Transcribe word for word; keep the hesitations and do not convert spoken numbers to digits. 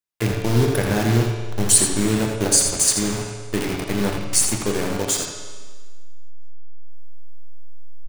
El pueblo canario constituye una plasmación del ingenio artístico de Ambosa.